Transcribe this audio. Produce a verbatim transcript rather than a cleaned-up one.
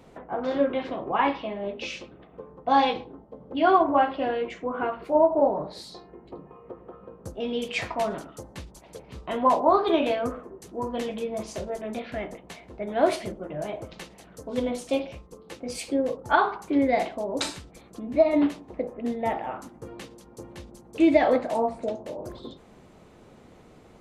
a little different Y carriage, but your Y carriage will have four holes in each corner. And what we're gonna do, we're gonna do this a little different than most people do it. We're gonna stick the screw up through that hole, and then put the nut on. Do that with all four holes.